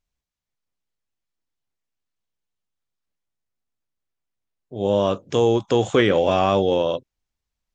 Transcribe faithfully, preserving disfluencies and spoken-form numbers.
我都都会有啊，我